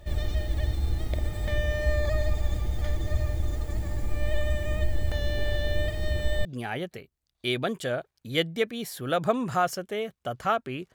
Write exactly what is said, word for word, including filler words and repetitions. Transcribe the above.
ज्ञायते। एवञ्च यद्यपि सुलभं भासते तथापि